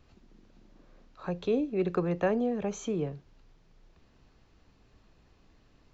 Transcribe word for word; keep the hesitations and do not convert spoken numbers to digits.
хоккей великобритания россия